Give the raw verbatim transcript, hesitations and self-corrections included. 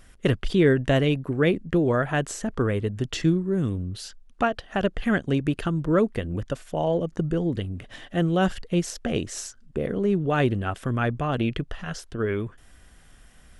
It appeared that a great door had separated the two rooms, but had apparently become broken with the fall of the building, and left a space barely wide enough for my body to pass through.